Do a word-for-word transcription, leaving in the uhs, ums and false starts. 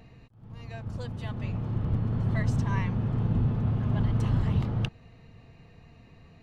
I'm gonna go cliff jumping the first time. I'm gonna die.